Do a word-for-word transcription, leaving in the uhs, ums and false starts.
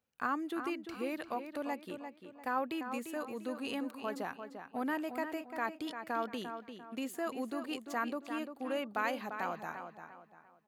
ᱟᱢ ᱡᱩᱫᱤ ᱰᱷᱮᱨ ᱚᱠᱛᱚ ᱞᱟᱹᱜᱤᱫ ᱠᱟᱹᱣᱰᱤ ᱫᱤᱥᱟᱹ ᱩᱫᱩᱜᱤᱡ ᱮᱢ ᱠᱷᱚᱡᱟ, ᱚᱱᱟ ᱞᱮᱠᱟᱛᱮ ᱠᱟᱹᱴᱤᱡ ᱠᱟᱹᱣᱰᱤ ᱫᱤᱥᱟᱹ ᱩᱫᱩᱜᱤᱡ ᱪᱟᱸᱫᱚᱠᱤᱭᱟᱹ ᱠᱩᱲᱟᱹᱭ ᱵᱟᱭ ᱦᱟᱛᱟᱣ ᱫᱟ ᱾